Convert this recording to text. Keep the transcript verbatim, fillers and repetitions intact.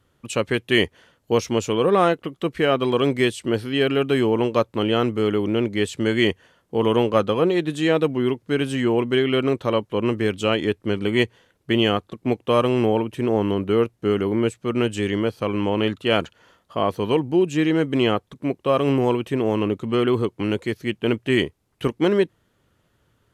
çap etdi. Goşmaçylara laýyklykda piýadalaryň geçmesi ýerlerde ýoluň gatnalýan böleginden geçmegi, olaryň gadagan edici ýa-da buyruk berici ýol belgileriniň talaplaryny berjay etmediligi biniatlyk mukdarynyň nol бүтүn oňdan dört bölegi möçberine jerime salynmagyny eltýär. Hasodol bu jerime biniatlyk mukdarynyň nol бүтүn oňdan iki bölegi hökmüne kesgitlenipdi. Türkmen